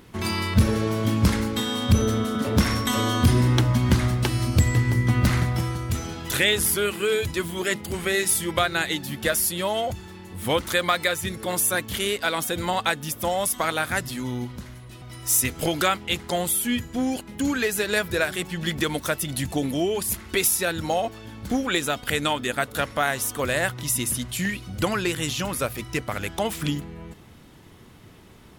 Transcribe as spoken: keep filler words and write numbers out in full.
Très heureux de vous retrouver sur Bana Éducation, votre magazine consacré à l'enseignement à distance par la radio. Ce programme est conçu pour tous les élèves de la République démocratique du Congo, spécialement pour les apprenants des rattrapages scolaires qui se situent dans les régions affectées par les conflits.